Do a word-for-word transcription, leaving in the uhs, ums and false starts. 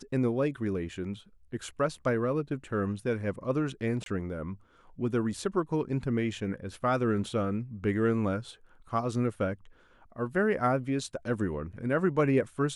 in the like relations expressed by relative terms that have others answering them, with a reciprocal intimation as father and son, bigger and less, cause and effect, are very obvious to everyone, and everybody at first